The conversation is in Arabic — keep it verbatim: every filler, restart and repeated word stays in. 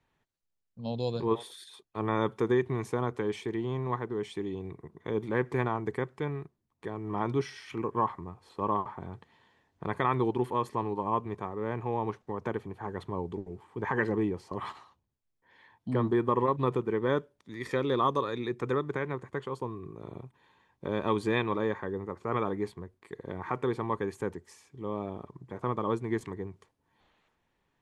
الموضوع ده؟ بص انا ابتديت من سنة عشرين واحد وعشرين، لعبت هنا عند كابتن كان ما عندوش رحمة الصراحة يعني. انا كان عندي غضروف اصلا وعظمي تعبان، هو مش معترف ان في حاجة اسمها غضروف، ودي حاجة غبية الصراحة. كان امم. بيدربنا تدريبات يخلي العضل، التدريبات بتاعتنا ما بتحتاجش اصلا آه، اوزان ولا اي حاجة، انت بتعتمد على جسمك، آه، حتى بيسموها كاليستاتكس، اللي هو بتعتمد على وزن جسمك انت.